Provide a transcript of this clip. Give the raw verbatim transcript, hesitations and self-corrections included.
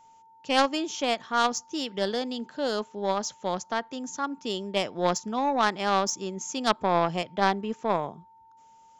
Calvin shared how steep the learning curve was for starting something that was no one else in Singapore had done before